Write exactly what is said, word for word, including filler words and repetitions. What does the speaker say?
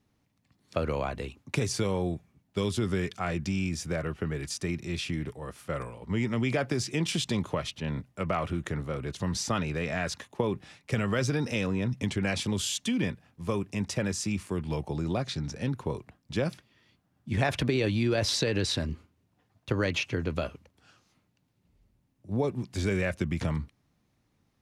photo I D. Okay, so those are the I Ds that are permitted, state issued or federal. We, you know, we got this interesting question about who can vote. It's from Sunny. They ask, quote, can a resident alien, international student vote in Tennessee for local elections, end quote. Jeff? You have to be a U S citizen to register to vote. What, do they have to become